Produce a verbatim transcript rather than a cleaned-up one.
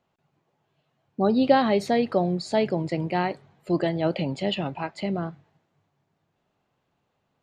我依家喺西貢西貢正街，附近有停車場泊車嗎